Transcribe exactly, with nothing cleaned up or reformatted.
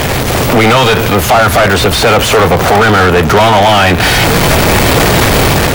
we know that the firefighters have set up sort of a perimeter. They've drawn a line.